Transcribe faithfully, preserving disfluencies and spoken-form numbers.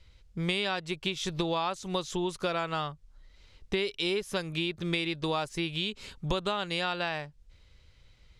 में अज्ज किश दुआस मसूस करा ना आं ते एह् संगीत मेरी दुआसी गी बधाने आह्‌ला ऐ।